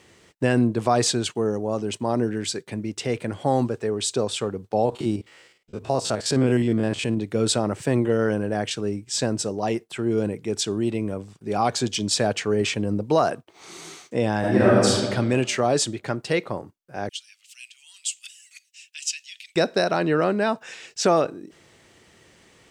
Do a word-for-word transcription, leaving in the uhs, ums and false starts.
Then devices where, well, there's monitors that can be taken home, but they were still sort of bulky. The pulse oximeter you mentioned, it goes on a finger and it actually sends a light through and it gets a reading of the oxygen saturation in the blood. And you know, it's become miniaturized and become take home. I actually have a friend who owns one. I said, you can get that on your own now? So